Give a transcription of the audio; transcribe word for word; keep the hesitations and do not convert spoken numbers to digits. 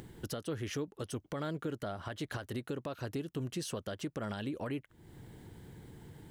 खर्चाचो हिशोब अचूकपणान करता हाची खात्री करपाखातीर तुमची स्वताची प्रणाली ऑडिट